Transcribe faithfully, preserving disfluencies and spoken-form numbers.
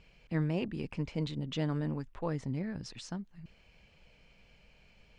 There may be a contingent of gentlemen with poisoned arrows or something.